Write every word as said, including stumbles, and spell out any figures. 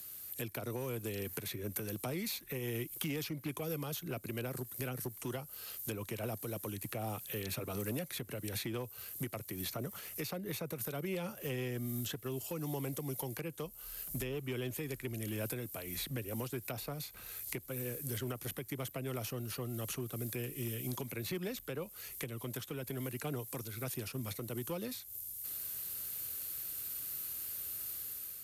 el cargo de presidente del país, eh, y eso implicó además la primera rup- gran ruptura de lo que era la, la política eh, salvadoreña, que siempre había sido bipartidista, ¿no? Esa, esa tercera vía eh, se produjo en un momento muy concreto de violencia y de criminalidad en el país. Veníamos de tasas que eh, desde una perspectiva española son, son absolutamente eh, incomprensibles, pero que en el contexto latinoamericano, por desgracia, son bastante habituales.